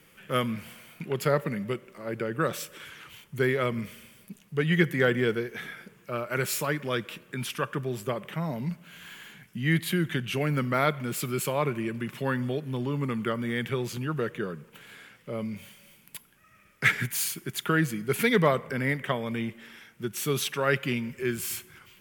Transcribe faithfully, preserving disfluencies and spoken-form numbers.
um, what's happening, but I digress. They, um, but you get the idea that uh, at a site like Instructables dot com, you too could join the madness of this oddity and be pouring molten aluminum down the anthills in your backyard. Um, it's it's crazy. The thing about an ant colony that's so striking is